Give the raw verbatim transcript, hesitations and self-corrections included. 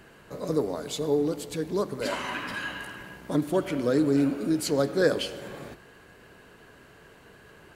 otherwise. So let's take a look at that. Unfortunately, we, it's like this.